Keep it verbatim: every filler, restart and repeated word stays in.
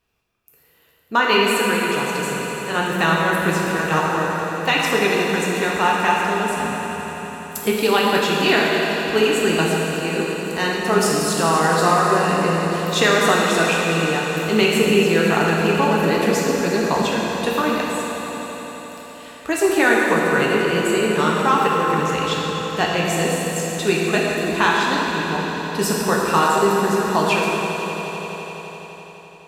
My name is Sabrina Justice, and I'm the founder of prison care dot org. Thanks for giving the Prison Care Podcast a listen. If you like what you hear, please leave us a review and throw some stars our way and share us on your social media. It makes it easier for other people with an interest in prison culture to find us. Prison Care Incorporated is a nonprofit organization that exists to equip compassionate people to support positive prison culture